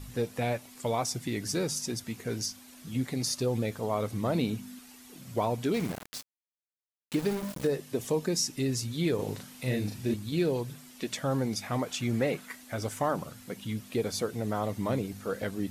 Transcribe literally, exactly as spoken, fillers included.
that that philosophy exists is because you can still make a lot of money while doing that. Given that the focus is yield, and the yield determines how much you make as a farmer, like you get a certain amount of money per every